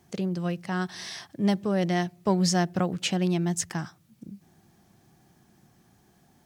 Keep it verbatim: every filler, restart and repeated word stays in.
Stream dva nepojede pouze pro účely Německa.